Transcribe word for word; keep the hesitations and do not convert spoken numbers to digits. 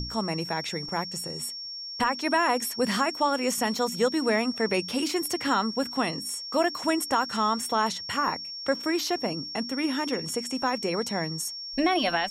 manufacturing practices. Pack your bags with high-quality essentials you'll be wearing for vacations to come with Quince. Go to quince.com slash pack for free shipping and three sixty-five day returns. Many of us